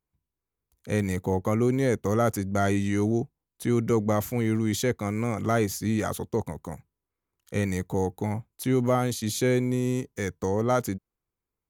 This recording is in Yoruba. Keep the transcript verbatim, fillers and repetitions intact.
Ẹnì kọ̀ọ̀kan ló ní ẹ̀tọ́ láti gba iye owó tí ó dọ́gba fún irú iṣẹ́ kan náà láìsí ìyàsọ́tọ̀ kankan. Ẹnì kọ̀ọ̀kan tí ó bá ń ṣiṣẹ́ ní ẹ̀tọ́ láti